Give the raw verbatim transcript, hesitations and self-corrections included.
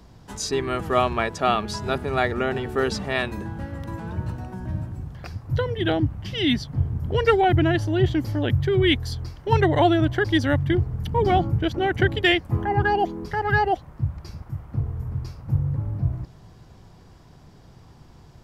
Semen from my thumbs. Nothing like learning firsthand. Dum-de-dum. Jeez. Wonder why I've been in isolation for like two weeks. Wonder what all the other turkeys are up to. Oh well, just another turkey day. Gobble gobble, gobble gobble.